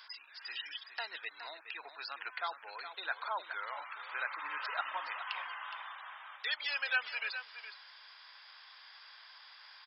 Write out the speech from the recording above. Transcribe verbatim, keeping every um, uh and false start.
C'est juste un événement qui représente le cowboy et la cowgirl de la communauté afro-américaine. Eh bien, mesdames et messieurs...